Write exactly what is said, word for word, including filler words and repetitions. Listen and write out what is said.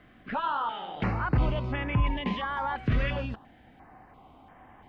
Call. I put a penny in the jar, I swear.